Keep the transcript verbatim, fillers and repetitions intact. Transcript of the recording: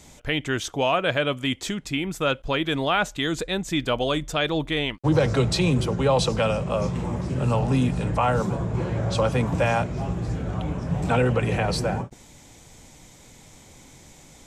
Painter's squad ahead of the two teams that played in last year's N C double A title game. We've had good teams, but we also got a, a, an elite environment. So I think that not everybody has that.